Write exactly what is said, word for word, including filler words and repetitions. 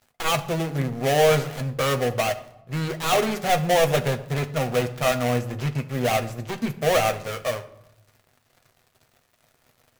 absolutely roars and burbles by. The Audis have more of like a traditional race car noise, the G T three Audis. The G T four Audis are, are